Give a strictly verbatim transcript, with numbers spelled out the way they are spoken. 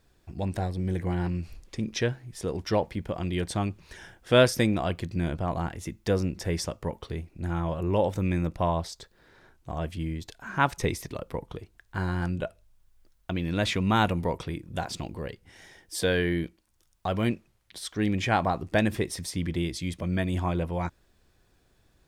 one thousand milligram tincture. It's a little drop you put under your tongue. First thing that I could note about that is it doesn't taste like broccoli. Now, a lot of them in the past that I've used have tasted like broccoli. And, I mean, unless you're mad on broccoli, that's not great. So, I won't scream and shout about the benefits of C B D. It's used by many high-level athletes.